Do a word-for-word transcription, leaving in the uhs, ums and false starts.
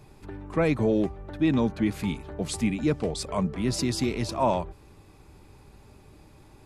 Craig Hall twee nul twee vier of stuur 'n e-pos aan b c c s a